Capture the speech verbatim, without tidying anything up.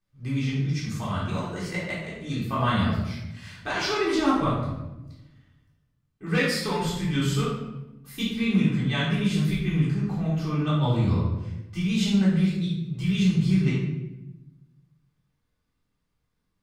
Division üç mü falan diye. O da işte değil falan yazmış. Ben şöyle bir cevap baktım. Redstone stüdyosu fikri mülkün, yani Division fikri mülkün kontrolünü alıyor. Division'da bir Division bir'de